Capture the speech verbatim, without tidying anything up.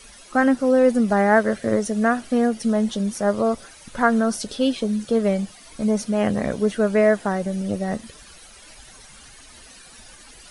Chroniclers and biographers have not failed to mention several prognostications given in this manner, which were verified in the event.